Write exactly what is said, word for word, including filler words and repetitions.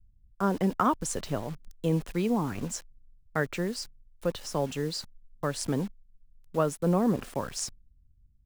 On an opposite hill, in three lines, archers, foot soldiers, horsemen, was the Norman force.